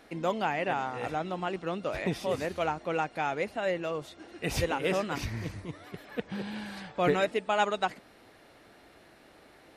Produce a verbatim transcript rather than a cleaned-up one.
Indonga era, eh, hablando mal y pronto, ¿eh? Joder, sí. con, la, con la cabeza de los es, de la es, zona. Es. Por no decir palabrotas